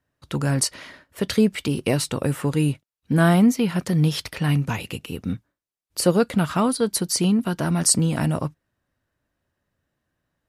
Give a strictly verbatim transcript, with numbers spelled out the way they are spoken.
Portugals vertrieb die erste Euphorie. Nein, sie hatte nicht klein beigegeben. Zurück nach Hause zu ziehen war damals nie eine Option.